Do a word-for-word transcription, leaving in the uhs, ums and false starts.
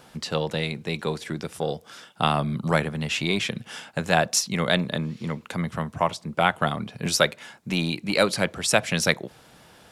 until they they go through the full um, rite of initiation. That, you know, and and you know, coming from a Protestant background, it's just like the the outside perception is like,